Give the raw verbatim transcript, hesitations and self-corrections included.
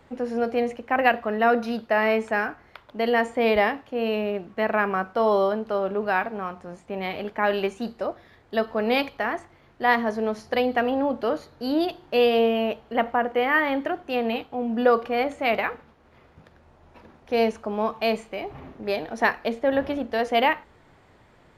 Entonces no tienes que cargar con la ollita esa de la cera que derrama todo en todo lugar, no, entonces tiene el cablecito, lo conectas, la dejas unos treinta minutos y eh, la parte de adentro tiene un bloque de cera que es como este, bien, o sea, este bloquecito de cera